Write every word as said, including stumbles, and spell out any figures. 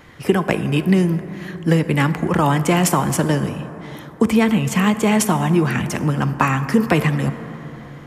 ขึ้นออกไปอีกนิดนึงเลยไปน้ำพุร้อนแจ้ซ้อนซะเลยอุทยานแห่งชาติแจ้ซ้อนอยู่ห่างจากเมืองลำปางขึ้นไปทางเหนือ